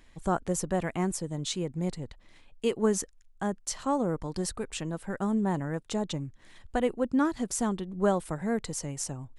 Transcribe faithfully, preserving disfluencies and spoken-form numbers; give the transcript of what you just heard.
thought this a better answer than she admitted. It was a tolerable description of her own manner of judging, but it would not have sounded well for her to say so.